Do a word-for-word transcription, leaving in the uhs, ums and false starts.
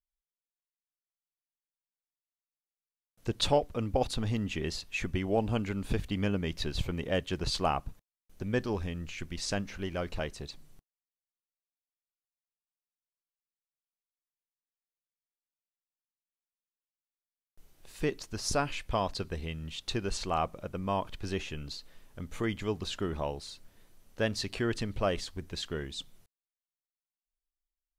The top and bottom hinges should be one hundred fifty millimeters from the edge of the slab. The middle hinge should be centrally located. Fit the sash part of the hinge to the slab at the marked positions and pre-drill the screw holes. Then secure it in place with the screws.